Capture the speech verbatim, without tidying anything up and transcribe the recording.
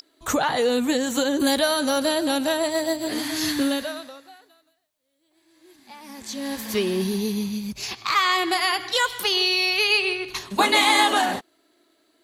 Cry a river, let all let all let all at your feet. I'm at your feet whenever.